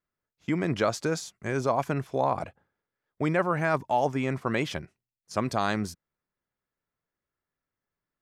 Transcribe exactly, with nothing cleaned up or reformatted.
Human justice is often flawed. We never have all the information. Sometimes